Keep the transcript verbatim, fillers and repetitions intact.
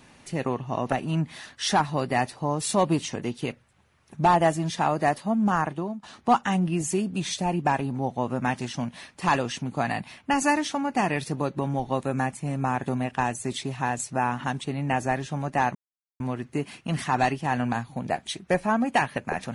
ترورها و این شهادت‌ها ثابت شده که بعد از این شهادت‌ها مردم با انگیزه بیشتری برای مقاومتشون تلاش میکنن. نظر شما در ارتباط با مقاومت مردم غزه چی هست و همچنین نظر شما در مورد این خبری که الان من خوندم چی؟ بفرمایید، در خدمتتون